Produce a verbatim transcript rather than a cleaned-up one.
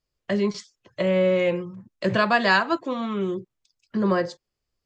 A gente, é, eu trabalhava com numa